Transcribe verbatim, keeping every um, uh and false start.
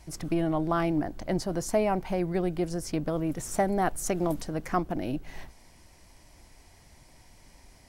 It's to be in alignment. And so the Say on Pay really gives us the ability to send that signal to the company